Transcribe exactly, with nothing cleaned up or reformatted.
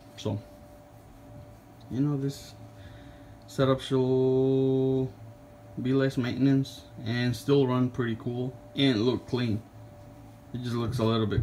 So, you know, this setup should be less maintenance and still run pretty cool and look clean. It just looks a little bit